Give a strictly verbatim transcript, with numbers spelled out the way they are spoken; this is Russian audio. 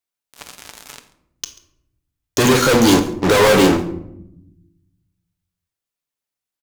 Переходи, говори.